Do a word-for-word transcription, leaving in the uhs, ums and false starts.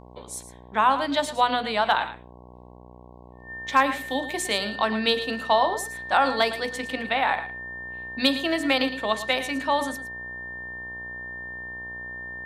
rather than just one or the other. Try focusing on making calls that are likely to convert, making as many prospecting calls as